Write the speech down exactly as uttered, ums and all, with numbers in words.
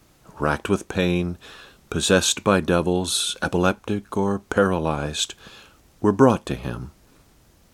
Racked with pain, possessed by devils, epileptic or paralyzed, were brought to him.